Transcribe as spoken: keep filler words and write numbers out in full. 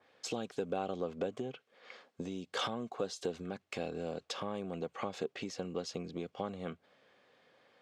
It's like the Battle of Badr, the conquest of Mecca, the time when the Prophet, peace and blessings be upon him,